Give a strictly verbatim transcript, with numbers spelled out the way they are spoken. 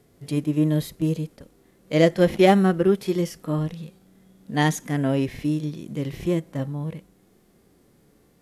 Divino Spirito, e la tua fiamma bruci le scorie, nascano i figli del fiat d'amore.